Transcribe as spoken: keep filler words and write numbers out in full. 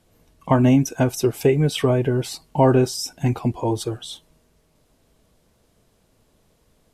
are named after famous writers, artists and composers.